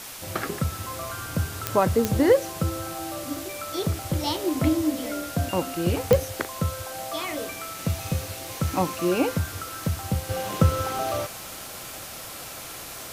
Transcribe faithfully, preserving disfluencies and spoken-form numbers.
What is this? This is plain brinjal. Okay. Carrot. Okay.